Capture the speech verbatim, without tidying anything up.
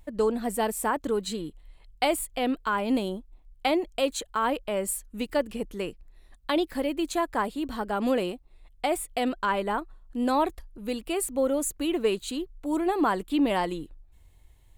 दोन हजार सात रोजी एसएमआयने एनएचआयएस विकत घेतले आणि खरेदीच्या काही भागामुळे एसएमआयला नॉर्थ विल्केसबोरो स्पीडवेची पूर्ण मालकी मिळाली.